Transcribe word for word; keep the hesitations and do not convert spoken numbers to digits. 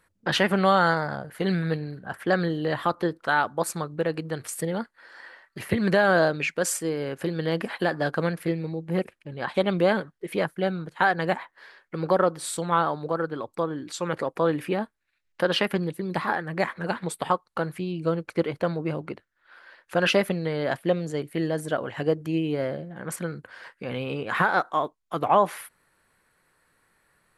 انا شايف ان هو فيلم من الافلام اللي حطت بصمة كبيرة جدا في السينما. الفيلم ده مش بس فيلم ناجح، لا ده كمان فيلم مبهر. يعني احيانا بيبقى في افلام بتحقق نجاح لمجرد السمعة او مجرد الابطال، سمعة الابطال اللي فيها. فانا شايف ان الفيلم ده حقق نجاح نجاح مستحق، كان فيه جوانب كتير اهتموا بيها وكده. فانا شايف ان افلام زي الفيل الازرق والحاجات دي، آه، يعني مثلا يعني حقق اضعاف